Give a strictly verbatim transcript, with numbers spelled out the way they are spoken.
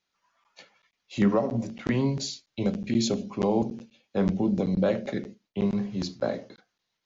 He wrapped the twins in a piece of cloth and put them back in his bag.